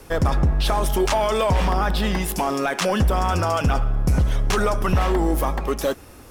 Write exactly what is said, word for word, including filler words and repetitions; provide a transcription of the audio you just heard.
Shouts to all of my G's, man, like Montana. Pull up in a Rover, protect